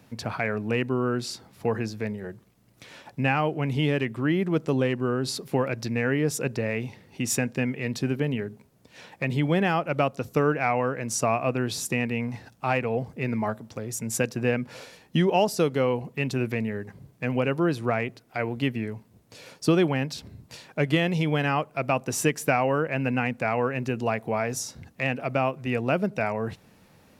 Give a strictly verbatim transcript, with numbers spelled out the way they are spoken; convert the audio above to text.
to hire laborers for his vineyard. Now, when he had agreed with the laborers for a denarius a day, he sent them into the vineyard. And he went out about the third hour and saw others standing idle in the marketplace and said to them, "You also go into the vineyard, and whatever is right I will give you." So they went. Again he went out about the sixth hour and the ninth hour and did likewise. And about the eleventh hour